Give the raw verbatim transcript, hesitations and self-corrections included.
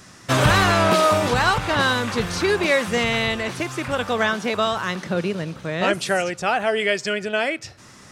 Hello, welcome to Two Beers In, a tipsy political roundtable. I'm Cody Lindquist. I'm Charlie Todd. How are you guys doing tonight?